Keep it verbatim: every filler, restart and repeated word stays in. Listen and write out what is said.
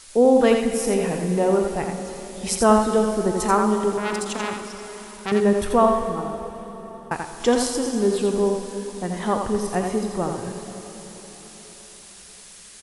All they could say had no effect. He started off with a town little chance, and in the twelfth month, back just as miserable and helpless as his brother.